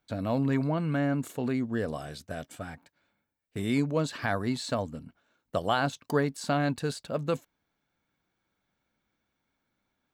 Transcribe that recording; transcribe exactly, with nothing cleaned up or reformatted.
and only one man fully realized that fact. He was Hari Seldon, the last great scientist of the